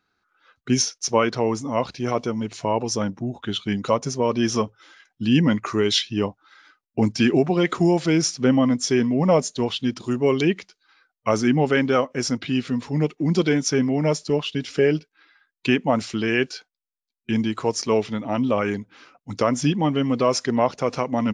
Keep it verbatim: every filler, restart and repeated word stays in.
Bis zweitausendacht, hier hat er mit Faber sein Buch geschrieben. Gerade das war dieser Lehman Crash hier. Und die obere Kurve ist, wenn man einen zehn Monats Durchschnitt drüber legt, also immer wenn der S und P fünfhundert unter den zehn Monats Durchschnitt fällt, geht man flat in die kurzlaufenden Anleihen. Und dann sieht man, wenn man das gemacht hat, hat man